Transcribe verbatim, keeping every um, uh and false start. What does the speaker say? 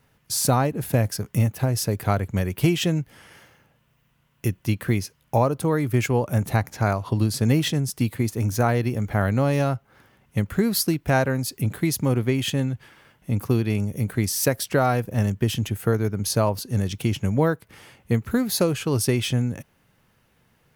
side effects of antipsychotic medication. It decreased auditory, visual, and tactile hallucinations, decreased anxiety and paranoia, improved sleep patterns, increased motivation, including increased sex drive and ambition to further themselves in education and work, improved socialization,